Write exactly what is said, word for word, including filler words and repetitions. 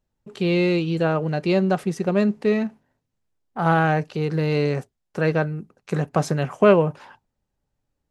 que ir a una tienda físicamente a que les traigan, que les pasen el juego.